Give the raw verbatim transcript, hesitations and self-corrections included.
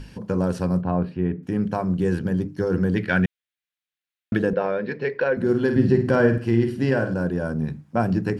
noktalar sana tavsiye ettiğim tam gezmelik, görmelik hani bile daha önce tekrar görülebilecek gayet keyifli yerler yani. Bence tek